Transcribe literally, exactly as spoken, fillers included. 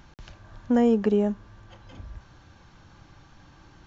на игре